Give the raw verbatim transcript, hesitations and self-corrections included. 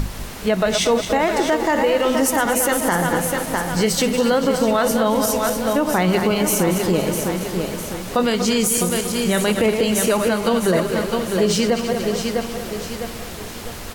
e abaixou perto da cadeira onde estava sentada. Gesticulando com as mãos, meu pai reconheceu o que é. Como eu disse, minha mãe pertencia ao candomblé, regida por